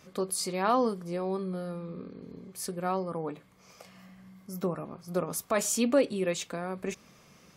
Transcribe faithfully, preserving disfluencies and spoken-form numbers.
тот сериал, где он сыграл роль. Здорово, здорово. Спасибо, Ирочка.